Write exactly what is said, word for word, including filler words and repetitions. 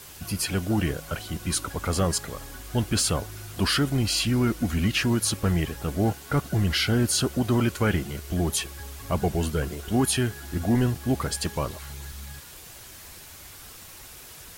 святителя Гурия, архиепископа Казанского. Он писал: «Душевные силы увеличиваются по мере того, как уменьшается удовлетворение плоти». Об обуздании плоти игумен Лука Степанов.